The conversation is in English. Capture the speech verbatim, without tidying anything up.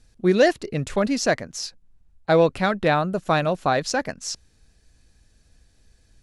We lift in twenty seconds. I will count down the final five seconds.